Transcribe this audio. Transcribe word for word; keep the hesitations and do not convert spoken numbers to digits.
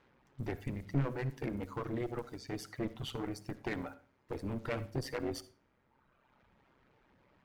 Definitivamente el mejor libro que se ha escrito sobre este tema, pues nunca antes se había escrito.